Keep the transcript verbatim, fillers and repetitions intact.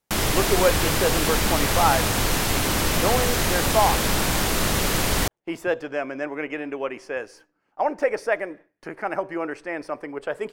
Look at what it says in verse twenty-five. Knowing their thoughts, he said to them, and then we're going to get into what he says. I want to take a second to kind of help you understand something which I think